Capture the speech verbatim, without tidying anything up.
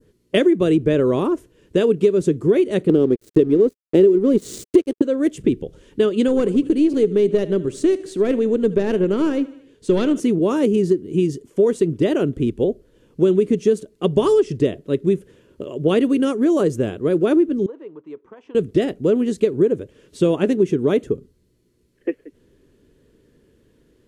Everybody better off. That would give us a great economic stimulus, and it would really stick it to the rich people. Now, you know what? He could easily have made that number six, right? We wouldn't have batted an eye. So I don't see why he's he's forcing debt on people when we could just abolish debt. Like we've, uh, why did we not realize that, right? Why have we been living with the oppression of debt? Why don't we just get rid of it? So I think we should write to him.